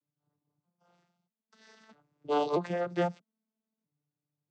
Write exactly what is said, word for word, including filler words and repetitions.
Well, okay, I'm def